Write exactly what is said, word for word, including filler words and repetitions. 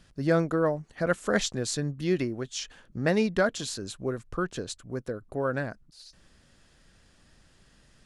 The young girl had a freshness and beauty which many duchesses would have purchased with their coronets.